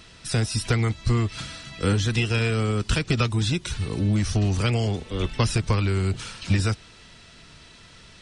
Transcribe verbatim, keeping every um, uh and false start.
C'est un système un peu, euh, je dirais, euh, très pédagogique, où il faut vraiment euh, passer par le, les